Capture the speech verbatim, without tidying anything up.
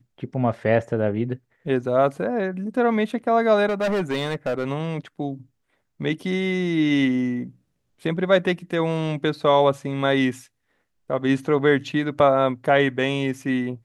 tipo uma festa da vida. Exato. É literalmente aquela galera da resenha, né, cara? Não, tipo, meio que sempre vai ter que ter um pessoal assim mais talvez extrovertido pra cair bem esse